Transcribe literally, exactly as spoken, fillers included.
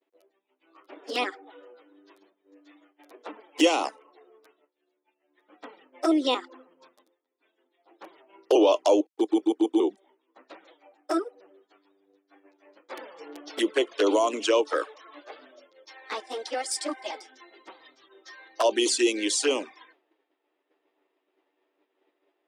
Yeah. Yeah. Oh yeah. Oh uh, oh ooh, ooh, ooh, ooh, ooh. Ooh? You picked the wrong Joker. I think you're stupid. I'll be seeing you soon.